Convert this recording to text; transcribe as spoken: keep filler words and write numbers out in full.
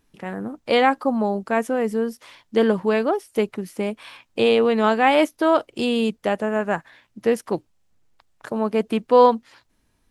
¿no? Era como un caso de esos de los juegos, de que usted, eh, bueno, haga esto y ta, ta, ta, ta. Entonces, co- como que tipo.